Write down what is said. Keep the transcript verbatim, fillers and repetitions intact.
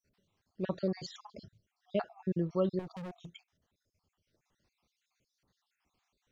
Maintenant sourde, là où nous le voyions requitter.